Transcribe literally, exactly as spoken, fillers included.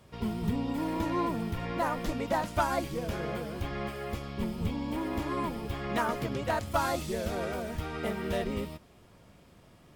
Ooh, now give me that fire. Ooh, now give me that fire and let it